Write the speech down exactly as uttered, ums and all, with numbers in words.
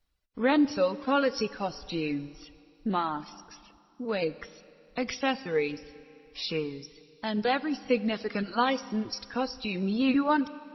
rental quality costumes, masks, wigs, accessories, shoes, and every significant licensed costume you want.